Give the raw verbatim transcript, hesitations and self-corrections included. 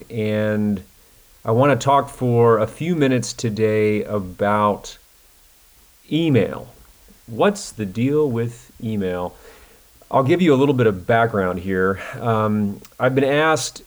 and I want to talk for a few minutes today about email. What's the deal with email? I'll give you a little bit of background here. Um, I've been asked